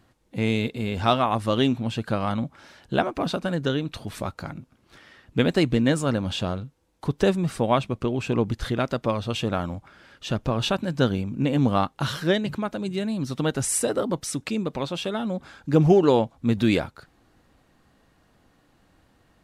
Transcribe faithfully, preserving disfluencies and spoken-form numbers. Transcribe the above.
הר העברים, כמו שקראנו. למה פרשת הנדרים תחופה כאן? באמת אבן עזרא למשל, כותב מפורש בפירוש שלו בתחילת הפרשה שלנו, שהפרשת נדרים נאמרה אחרי נקמת המדיינים. זאת אומרת, הסדר בפסוקים בפרשה שלנו, גם הוא לא מדויק.